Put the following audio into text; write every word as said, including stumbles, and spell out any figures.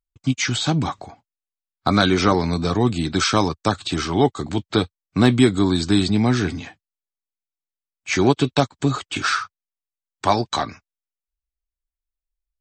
охотничью собаку. Она лежала на дороге и дышала так тяжело, как будто набегалась до изнеможения. — Чего ты так пыхтишь, полкан?